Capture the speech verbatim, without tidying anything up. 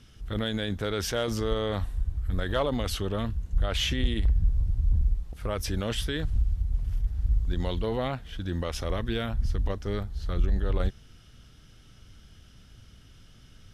Pe noi ne interesează în egală măsură, ca și frații noștri din Moldova și din Basarabia să poată să ajungă la